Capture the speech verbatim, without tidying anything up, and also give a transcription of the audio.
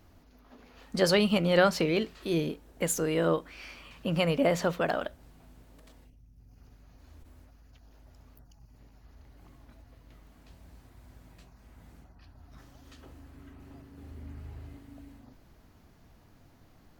Yo soy ingeniero civil y estudio ingeniería de software ahora.